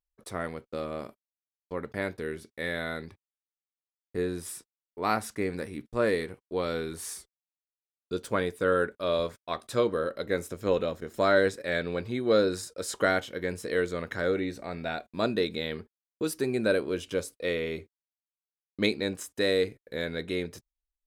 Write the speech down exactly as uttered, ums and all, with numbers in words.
time with the Florida Panthers, and his last game that he played was the twenty-third of October against the Philadelphia Flyers, and when he was a scratch against the Arizona Coyotes on that Monday game, was thinking that it was just a maintenance day and a game to